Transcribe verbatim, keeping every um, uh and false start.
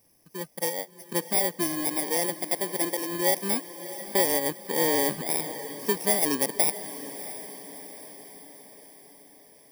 Procede en Venezuela federales durante el invierno sufre la libertad.